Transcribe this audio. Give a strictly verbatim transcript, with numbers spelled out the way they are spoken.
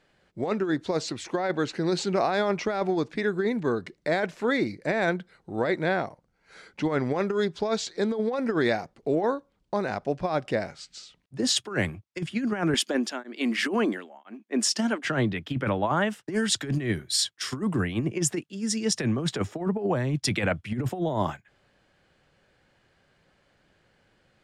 Wondery Plus subscribers can listen to Eye on Travel with Peter Greenberg ad-free and right now. Join Wondery Plus in the Wondery app or on Apple Podcasts. This spring, if you'd rather spend time enjoying your lawn instead of trying to keep it alive, there's good news. TruGreen is the easiest and most affordable way to get a beautiful lawn.